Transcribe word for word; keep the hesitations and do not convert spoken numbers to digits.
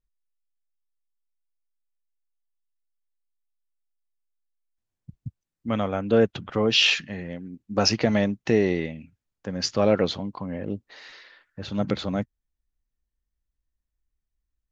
Bueno, hablando de tu crush, eh, básicamente tenés toda la razón con él. Es una persona